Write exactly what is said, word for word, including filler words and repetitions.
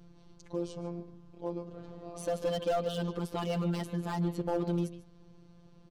Sastanak je održan u prostorijama mesne zajednice povodom